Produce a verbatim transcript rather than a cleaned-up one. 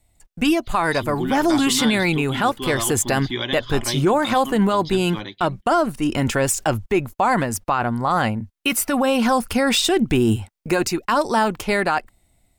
Be a part of a revolutionary new healthcare system that puts your health and well-being above the interests of Big Pharma's bottom line. It's the way healthcare should be. Go to out loud care dot com.